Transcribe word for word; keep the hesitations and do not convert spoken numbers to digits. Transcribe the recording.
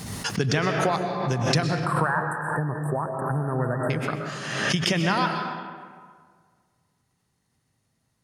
The Democrat, the Democrat, Democrat, I don't know where that came from. He cannot